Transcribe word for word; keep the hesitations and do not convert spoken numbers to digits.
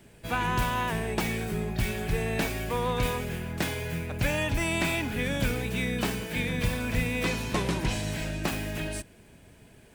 Bye, you beautiful. I barely knew you, beautiful.